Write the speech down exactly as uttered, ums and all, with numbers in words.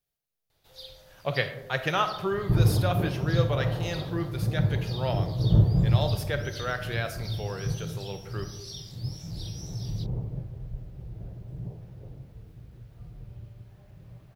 Okay, I cannot prove this stuff is real, but I can prove the skeptics wrong. And all the skeptics are actually asking for is just a little proof.